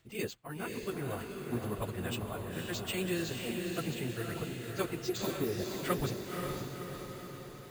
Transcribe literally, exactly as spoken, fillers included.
Ideas are not completely aligned with the Republican National Platform. There's some changes, and nothing's changed very, very quickly. So it seems quite clear that Trump was